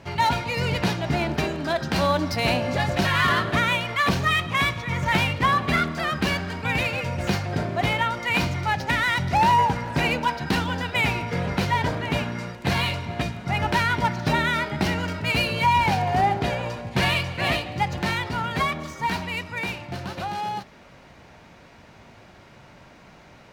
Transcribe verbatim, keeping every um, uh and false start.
No, you, you couldn't have been too much more than ten. Just now. Ain't no psychiatrist, ain't no doctor with degrees. But it don't take too much time to see what you're doing to me. You better think, think, think about what you're trying to do to me, yeah. Think, think, think, let your mind go, let yourself be free. Oh.